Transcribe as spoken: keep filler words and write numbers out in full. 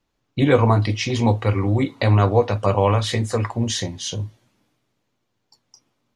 Il romanticismo per lui è una vuota parola senza alcun senso.